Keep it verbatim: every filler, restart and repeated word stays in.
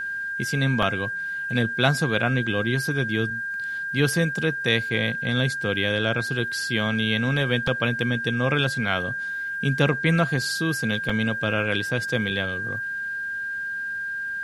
Y sin embargo, en el plan soberano y glorioso de Dios, Dios se entreteje en la historia de la resurrección y en un evento aparentemente no relacionado, interrumpiendo a Jesús en el camino para realizar este milagro.